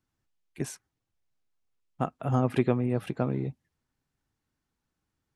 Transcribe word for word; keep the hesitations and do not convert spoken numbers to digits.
किस? हाँ हाँ, अफ्रीका में ही है, अफ्रीका में ही है।